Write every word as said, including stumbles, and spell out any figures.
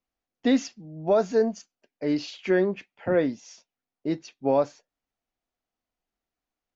This wasn't a strange place, it was.